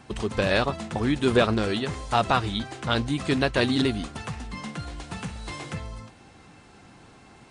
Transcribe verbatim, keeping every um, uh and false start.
Votre père, rue de Verneuil, à Paris, indique Nathalie Lévy.